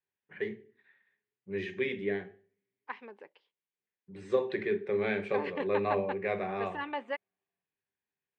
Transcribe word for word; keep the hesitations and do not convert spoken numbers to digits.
صحيح. مش بيض يعني. أحمد زكي. بالضبط كده، تمام شاطرة، الله ينوّر، جدعة بس آه. أحمد زكي